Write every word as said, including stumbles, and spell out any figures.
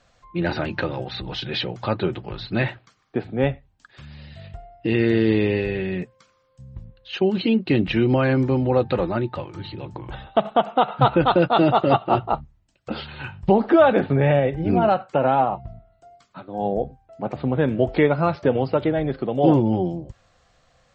皆さんいかがお過ごしでしょうかというところですね。ですね。えー、商品券じゅうまんえんぶんもらったら何買う？比嘉君。僕はですね、今だったら、うん、あの、またすみません、模型の話で申し訳ないんですけども、うんうん、